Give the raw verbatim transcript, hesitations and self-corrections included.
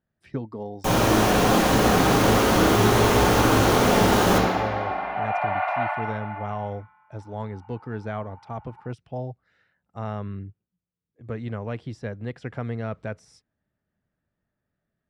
field goals. And that's going to be key for them while as long as Booker is out on top of Chris Paul. Um, but, you know, like he said, Knicks are coming up. That's